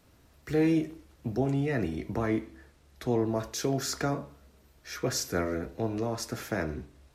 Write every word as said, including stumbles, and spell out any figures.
Play Bonnie by Tolmatschowa Schwestern on Last F M.